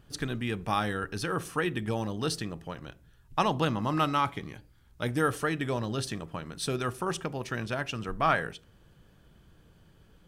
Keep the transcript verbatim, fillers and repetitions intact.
It's going to be a buyer is they're afraid to go on a listing appointment. I don't blame them. I'm not knocking you. Like, they're afraid to go on a listing appointment. So their first couple of transactions are buyers.